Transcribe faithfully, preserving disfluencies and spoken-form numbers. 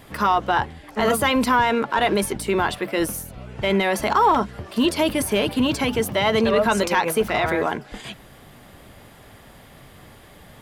car, but at the same time, I don't miss it too much because then they'll say, oh, can you take us here? Can you take us there? Then you become the taxi for everyone.